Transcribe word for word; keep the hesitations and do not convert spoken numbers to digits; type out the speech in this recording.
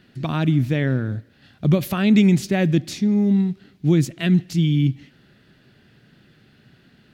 body there, but finding instead the tomb was empty.